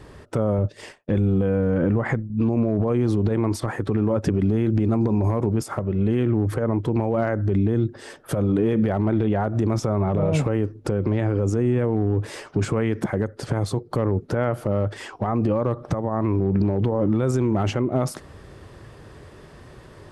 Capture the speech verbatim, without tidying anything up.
ال- الواحد نومه بايظ ودايما صاحي طول الوقت بالليل، بينام بالنهار وبيصحى بالليل، وفعلا طول ما هو قاعد بالليل فالايه بيعمل يعدي مثلا على اه. شوية مياه غازية و- وشوية حاجات فيها سكر وبتاع ف... وعندي أرق طبعا، والموضوع لازم عشان أصل